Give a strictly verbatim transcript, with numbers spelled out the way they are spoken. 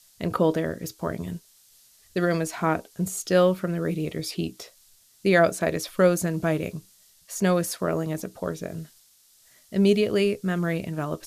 and cold air is pouring in. The room is hot and still from the radiator's heat. The air outside is frozen, biting. Snow is swirling as it pours in. Immediately, memory envelops